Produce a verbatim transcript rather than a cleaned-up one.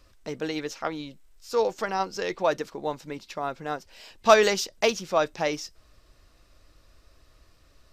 I believe is how you sort of pronounce it. Quite a difficult one for me to try and pronounce. Polish, eighty-five pace.